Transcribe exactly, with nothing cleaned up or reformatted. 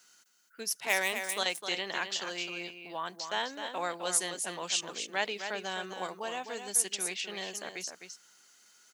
whose parents like didn't actually want them or wasn't emotionally ready for them or whatever the situation is. Every